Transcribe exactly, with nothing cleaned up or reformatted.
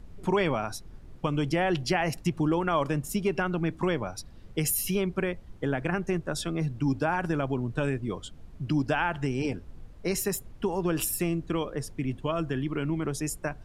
pruebas, cuando ya él ya estipuló una orden, sigue dándome pruebas. Es siempre, la gran tentación es dudar de la voluntad de Dios, dudar de Él. Ese es todo el centro espiritual del libro de Números, esta